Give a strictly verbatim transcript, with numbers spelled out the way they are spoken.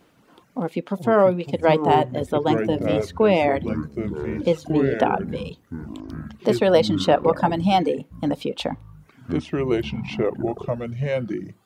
Or if you prefer, if you we could prefer, write that as the length of v squared is v dot v. This relationship will come in handy in the future. This relationship will come in handy